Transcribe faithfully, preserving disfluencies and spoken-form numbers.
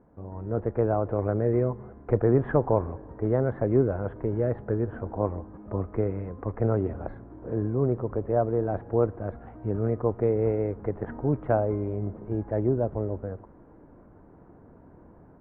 No te queda otro remedio que pedir socorro, que ya no es ayuda, es que ya es pedir socorro, porque, porque no llegas. El único que te abre las puertas y el único que, que te escucha y, y te ayuda con lo que,